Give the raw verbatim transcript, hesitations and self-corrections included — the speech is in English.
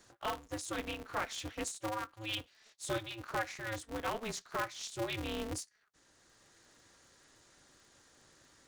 of the soybean crush. Historically, soybean crushers would always crush soybeans